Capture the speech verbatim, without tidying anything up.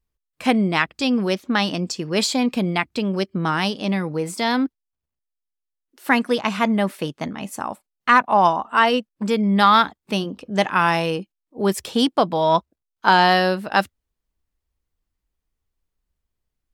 connecting with my intuition, connecting with my inner wisdom, frankly, I had no faith in myself at all. I did not think that I was capable of, of